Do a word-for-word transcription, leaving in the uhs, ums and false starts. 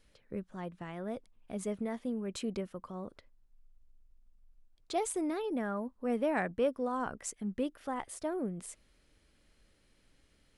replied Violet, as if nothing were too difficult. Jess and I know where there are big logs and big flat stones.